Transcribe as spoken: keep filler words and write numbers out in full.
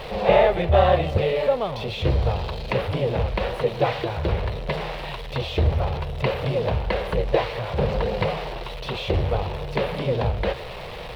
Everybody's here. Come on. Tishupa, tequila, sedaka. Tishupa, tequila, sedaka. Tishupa, tequila.